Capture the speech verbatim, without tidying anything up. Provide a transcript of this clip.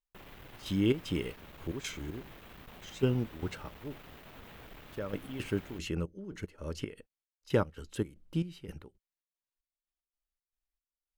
节俭朴实，身无长物，将衣食住行的物质条件降至最低限度。